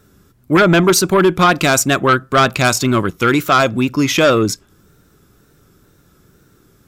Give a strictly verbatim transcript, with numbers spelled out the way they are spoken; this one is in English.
We're a member-supported podcast network broadcasting over thirty-five weekly shows